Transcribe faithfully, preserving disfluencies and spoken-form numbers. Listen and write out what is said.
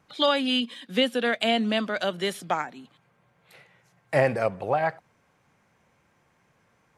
employee, visitor, and member of this body. And a black